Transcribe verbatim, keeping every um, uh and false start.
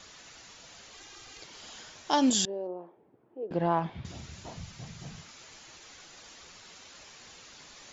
Анжела. Игра.